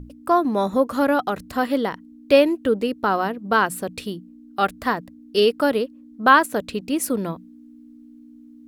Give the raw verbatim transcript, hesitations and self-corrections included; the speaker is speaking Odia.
ଏକ ମହୋଘର ଅର୍ଥ ହେଲା ଟେନ୍ ଟୁ ଦି ପାୱାର ବାଷଠି, ଅର୍ଥାତ୍ ଏକରେ ବାଷଠିଟି ଶୂନ ।